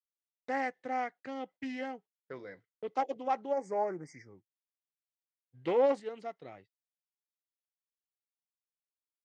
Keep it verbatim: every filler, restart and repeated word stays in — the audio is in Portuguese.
Tetracampeão. Eu lembro. Eu tava do lado do Osório nesse jogo. doze anos atrás.